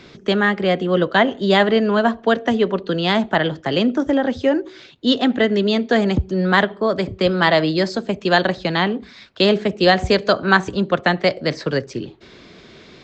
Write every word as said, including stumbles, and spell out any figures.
Tema creativo local y abre nuevas puertas y oportunidades para los talentos de la región y emprendimientos en este marco de este maravilloso festival regional, que es el festival, cierto, más importante del sur de Chile.